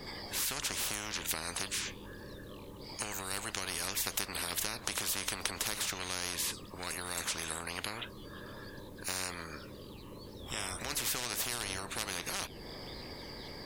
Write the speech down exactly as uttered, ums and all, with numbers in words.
such a huge advantage over everybody else that didn't have that, because you can contextualize what you're actually learning about. Um, yeah. Once you saw the theory, you were probably like, oh,